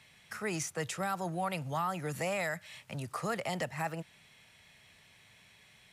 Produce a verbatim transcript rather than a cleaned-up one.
Increase the travel warning while you're there, and you could end up having